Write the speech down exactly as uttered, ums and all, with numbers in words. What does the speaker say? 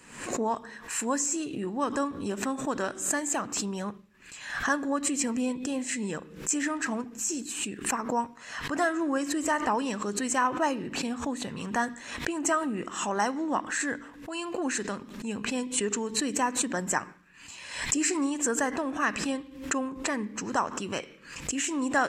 火、佛系与沃登也分获得三项提名。韩国剧情片电视影《寄生虫》继续发光，不但入围最佳导演和最佳外语片候选名单，并将与《好莱坞往事》《婚姻故事》等影片角逐最佳剧本奖。迪士尼则在动画片中占主导地位。迪士尼的